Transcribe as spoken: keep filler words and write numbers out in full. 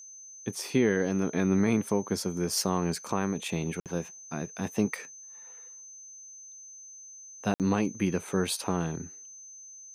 it's here, and the and the main focus of this song is climate change. With I I think that might be the first time